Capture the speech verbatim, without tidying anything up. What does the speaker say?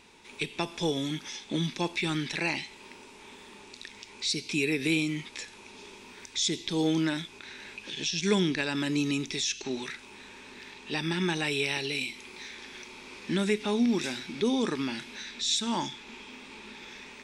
e Papon un po' più andré. Se ti revent, se tona, slunga la manina in te scur. La mamma la è a lei. Non ve paura, dorma, so.